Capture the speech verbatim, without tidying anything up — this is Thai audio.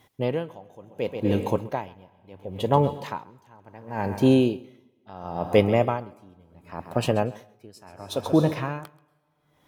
ในเรื่องของขนเป็ดหรือขนไก่เนี่ยเดี๋ยวผมจะต้องถามทางพนักงานที่เอ่อเป็นแม่บ้านอีกทีหนึ่งนะครับเพราะฉะนั้นถือสายรอสักครู่นะครับ